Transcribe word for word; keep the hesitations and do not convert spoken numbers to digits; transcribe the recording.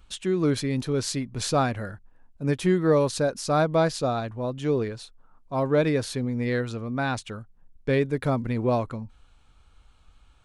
drew Lucy into a seat beside her, and the two girls sat side by side while Julius, already assuming the airs of a master, bade the company welcome.